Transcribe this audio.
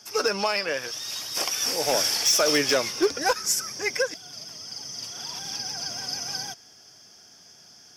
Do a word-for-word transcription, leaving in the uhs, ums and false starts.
Look at mine there. Oh, sideways jump. Yes.